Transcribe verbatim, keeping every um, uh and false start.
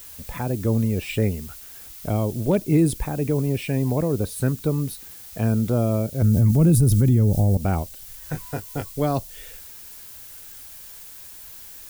Patagonia shame. Uh, what is Patagonia shame? What are the symptoms? And, uh, and, and what is this video all about? Well,